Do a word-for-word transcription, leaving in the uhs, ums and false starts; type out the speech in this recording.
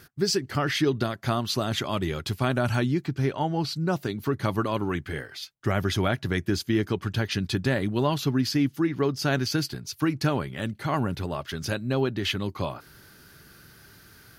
Visit carshield.com slash audio to find out how you could pay almost nothing for covered auto repairs. Drivers who activate this vehicle protection today will also receive free roadside assistance, free towing, and car rental options at no additional cost.